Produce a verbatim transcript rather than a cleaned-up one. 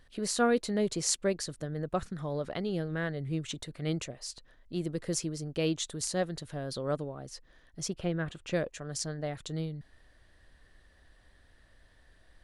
He was sorry to notice sprigs of them in the buttonhole of any young man in whom she took an interest, either because he was engaged to a servant of hers or otherwise, as he came out of church on a Sunday afternoon.